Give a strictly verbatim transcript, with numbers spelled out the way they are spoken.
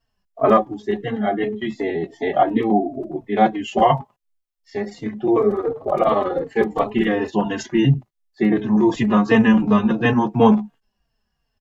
Alors, pour certains, la lecture, c'est c'est aller au, au- au-delà du soir. C'est surtout euh, voilà, euh, faire vaquer son esprit. C'est retrouver aussi dans un, dans un autre monde.